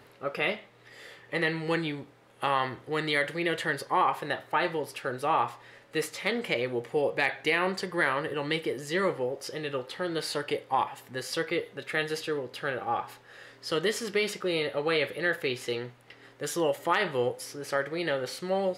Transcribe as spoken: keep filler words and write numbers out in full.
okay? And then when you um, when the Arduino turns off and that five volts turns off, this ten K will pull it back down to ground. It'll make it zero volts, and it'll turn the circuit off. The circuit, the transistor will turn it off. So this is basically a way of interfacing this little five volts, this Arduino, the small